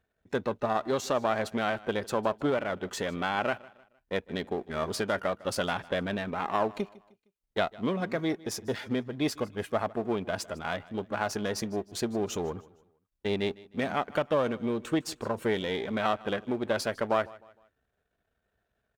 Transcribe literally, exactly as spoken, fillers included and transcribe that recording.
Sitten tota, jossain vaiheessa minä ajattelin, että se on vaan pyöräytyksien määrä, että niinku, sitä kautta se lähtee menemään auki. Ja minulla kävi, Discordissa vähän puhuin tästä näin, mutta vähän silleen sivu, sivusuun. Niin, niin minä katsoin minun Twitch-profiiliin ja minä ajattelin, että minun pitäisi ehkä vaihtaa